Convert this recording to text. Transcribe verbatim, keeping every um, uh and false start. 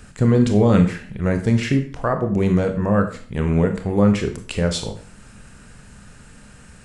come into lunch, and I think she probably met Mark and went to lunch at the castle.